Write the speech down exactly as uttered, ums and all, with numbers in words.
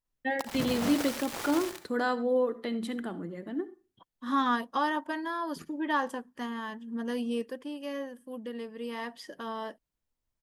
Delivery pickup का थोड़ा वो टेंशन कम हो जाएगा ना। हाँ, और अपन ना उसको भी डाल सकते हैं यार, मतलब ये तो ठीक है, फूड डिलीवरी एप्स